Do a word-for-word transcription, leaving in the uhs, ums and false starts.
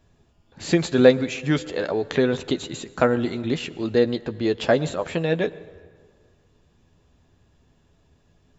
Since the language used at our clearance gates is currently English, will there need to be a Chinese option added?